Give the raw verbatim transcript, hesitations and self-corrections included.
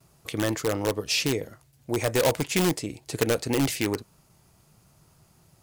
documentary on Robert Scheer, we had the opportunity to conduct an interview with